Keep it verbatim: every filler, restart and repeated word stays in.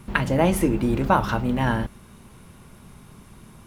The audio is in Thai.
อาจจะได้สื่อดีหรือเปล่าครับนินา